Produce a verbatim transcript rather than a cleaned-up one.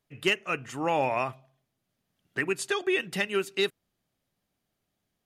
get a draw, they would still be in tenuous if